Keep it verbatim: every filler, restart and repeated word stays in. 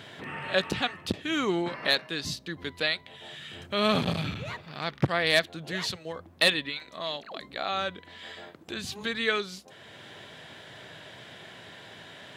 attempt two at this stupid thing. Ugh, I probably have to do some more editing. Oh my god. This video's